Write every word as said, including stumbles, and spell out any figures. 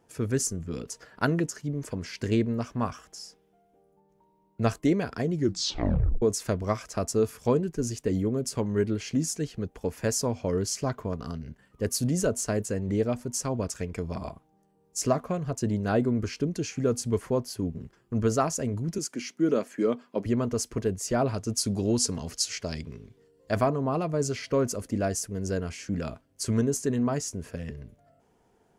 für Wissen wird, angetrieben vom Streben nach Macht. Nachdem er einige Zeit kurz verbracht hatte, freundete sich der junge Tom Riddle schließlich mit Professor Horace Slughorn an, der zu dieser Zeit sein Lehrer für Zaubertränke war. Slughorn hatte die Neigung, bestimmte Schüler zu bevorzugen und besaß ein gutes Gespür dafür, ob jemand das Potenzial hatte, zu Großem aufzusteigen. Er war normalerweise stolz auf die Leistungen seiner Schüler, zumindest in den meisten Fällen.